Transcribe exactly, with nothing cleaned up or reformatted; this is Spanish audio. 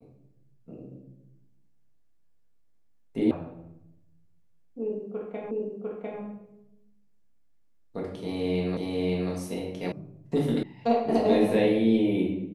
Sí, Mm, ¿por qué no? ¿Por qué no? porque no, eh, no sé qué. Después de ahí.